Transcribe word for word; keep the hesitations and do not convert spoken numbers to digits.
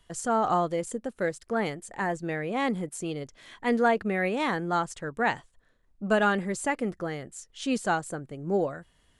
saw all this at the first glance, as Marianne had seen it, and like Marianne lost her breath. But on her second glance, she saw something more.